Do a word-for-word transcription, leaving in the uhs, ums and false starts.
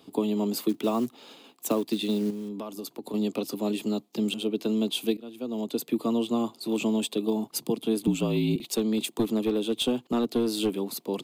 Spokojnie mamy swój plan. Cały tydzień bardzo spokojnie pracowaliśmy nad tym, żeby ten mecz wygrać. Wiadomo, to jest piłka nożna, złożoność tego sportu jest duża i chcemy mieć wpływ na wiele rzeczy, no ale to jest żywioł sport.